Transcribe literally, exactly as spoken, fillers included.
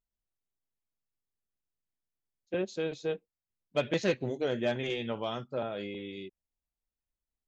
Sì, sì, sì. Beh, pensa che comunque negli anni novanta i-